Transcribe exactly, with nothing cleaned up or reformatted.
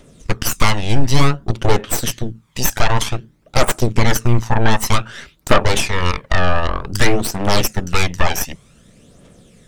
Пакистан и Индия, откъдето също ти скарваше адски интересна информация. Това беше две хиляди и осемнадесета - две хиляди и двадесета